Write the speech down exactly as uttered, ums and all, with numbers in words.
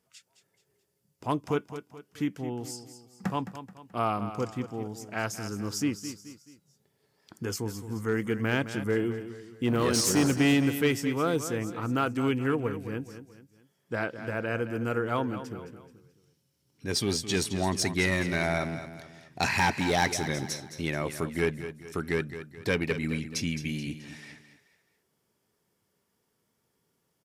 Punk put people's pump um, put people's asses in those seats. This was a very good match, a very you know, yes, and Cena being the face he was, saying, "I'm not doing your way, Vince." That that added another element to it. This was just once again um, a happy accident, you know, for good for good W W E T V.